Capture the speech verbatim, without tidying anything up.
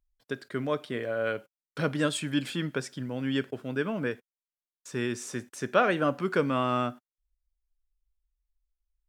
peut-être que moi qui ai euh, pas bien suivi le film parce qu'il m'ennuyait profondément, mais c'est, c'est, c'est pas arrivé un peu comme un...